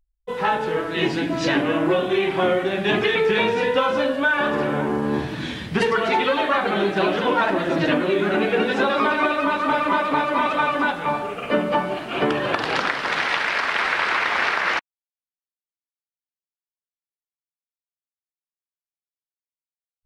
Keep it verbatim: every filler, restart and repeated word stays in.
Patter isn't generally heard, and if it is, it doesn't matter. This particularly rapid and intelligible patter isn't generally heard, and if it is, it doesn't matter, matter, matter, matter, matter, matter, matter, matter, matter.